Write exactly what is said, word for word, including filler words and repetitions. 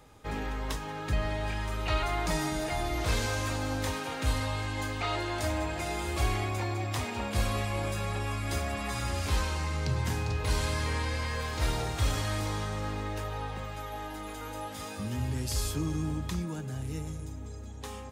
Nimesulubiwa naye,